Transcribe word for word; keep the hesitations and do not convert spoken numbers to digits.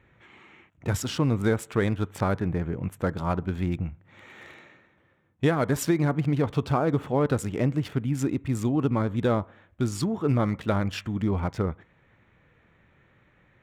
Das ist schon eine sehr strange Zeit, in der wir uns da gerade bewegen. Ja, deswegen habe ich mich auch total gefreut, dass ich endlich für diese Episode mal wieder Besuch in meinem kleinen Studio hatte.